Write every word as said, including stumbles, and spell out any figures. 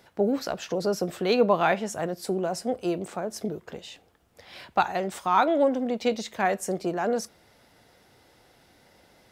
Berufsabschlusses im Pflegebereich ist eine Zulassung ebenfalls möglich. Bei allen Fragen rund um die Tätigkeit sind die Landes